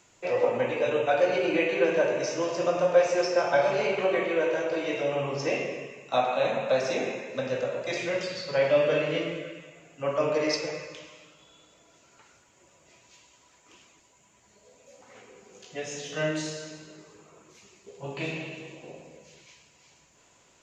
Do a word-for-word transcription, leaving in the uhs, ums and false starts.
Formative का rule, अगर ये निगेटिव रहता है तो इस रूल से बनता पैसिव का, अगर ये इंट्रोगेटिव रहता है तो ये दोनों रूल से आपका पैसिव बन जाता है। ओके स्टूडेंट्स, इसको राइट डाउन कर लीजिए, नोट डाउन करिए इसको। Yes students, okay.